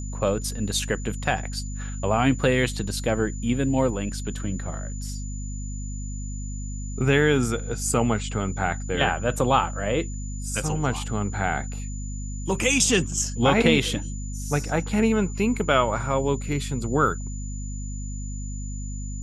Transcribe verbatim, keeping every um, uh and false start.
quotes, and descriptive text, allowing players to discover even more links between cards. There is so much to unpack there. Yeah, that's a lot, right? That's so much lot. to unpack. Locations! Locations. I, like, I can't even think about how locations work.